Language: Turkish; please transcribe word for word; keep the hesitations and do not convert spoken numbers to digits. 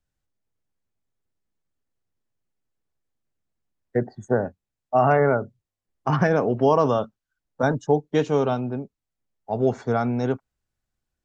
Ketife. Aynen. Aynen. O bu arada ben çok geç öğrendim. Ama o frenleri